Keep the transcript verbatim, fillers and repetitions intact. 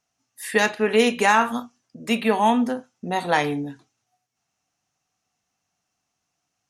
fut appelée gare d'Eegurande-Merlijn.